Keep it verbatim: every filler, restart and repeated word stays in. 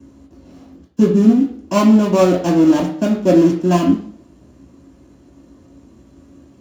Sovint hom no vol adonar-se'n que l'Islam